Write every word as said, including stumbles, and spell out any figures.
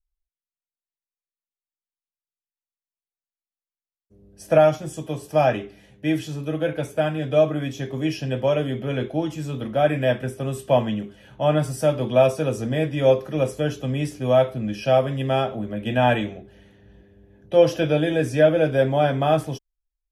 Strašne su to stvari. Bivša zadrugarka Stanija Dobrović, ako više ne boravi u Beloj kući, zadrugari neprestano spominju. Ona se sad oglasila za medije, otkrila sve što misli o aktualnim dešavanjima u Imaginarijumu. To što je Dalila izjavila da je moje maslo